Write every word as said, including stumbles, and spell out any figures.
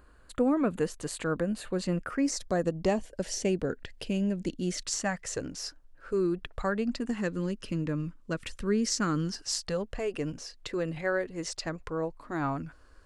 storm of this disturbance was increased by the death of Sabert, king of the East Saxons, who, departing to the heavenly kingdom, left three sons, still pagans, to inherit his temporal crown.